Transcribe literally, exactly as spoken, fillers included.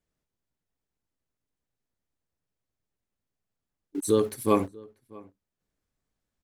بالظبط، فاهم.